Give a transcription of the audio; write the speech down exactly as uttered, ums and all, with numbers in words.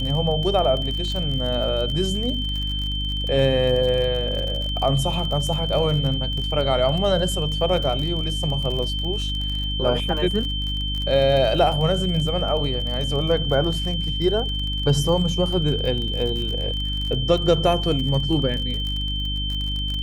يعني هو موجود على ابلكيشن ديزني. آه انصحك انصحك قوي ان انك تتفرج عليه. عموما انا لسه بتفرج عليه ولسه ما خلصتوش. هو لو لسه حابب نازل؟ آه لا هو نازل من زمان قوي، يعني عايز اقول لك بقاله سنين كتيره، بس هو مش واخد ال ال ال الضجه بتاعته المطلوبه يعني.